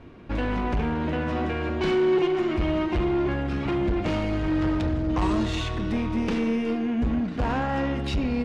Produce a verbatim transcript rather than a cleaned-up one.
Aşk dedin belki